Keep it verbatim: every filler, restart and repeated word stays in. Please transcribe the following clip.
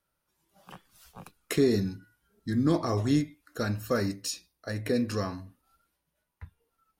Cain, you know how we can fight, I can drum.